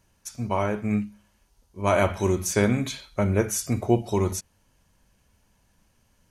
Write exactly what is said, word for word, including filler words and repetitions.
ersten beiden war er Produzent, beim letzten Co-Produzent.